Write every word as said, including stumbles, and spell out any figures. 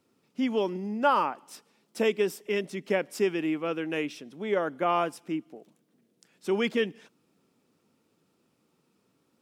He will not take us into captivity of other nations. We are God's people. So we can